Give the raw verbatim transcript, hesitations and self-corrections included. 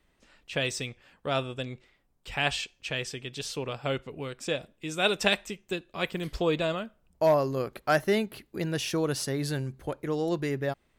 chasing rather than cash chasing and just sort of hope it works out. Is that a tactic that I can employ, Damo? Oh, look, I think in the shorter season, it'll all be about